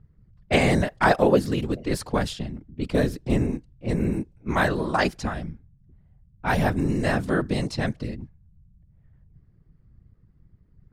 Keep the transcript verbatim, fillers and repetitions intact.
And I always lead with this question because in in my lifetime, I have never been tempted